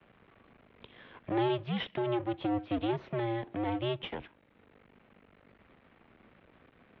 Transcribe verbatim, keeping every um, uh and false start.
Найди что-нибудь интересное на вечер.